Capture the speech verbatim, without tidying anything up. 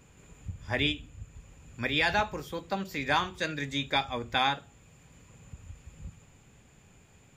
हरि मर्यादा पुरुषोत्तम श्री रामचंद्र जी का अवतार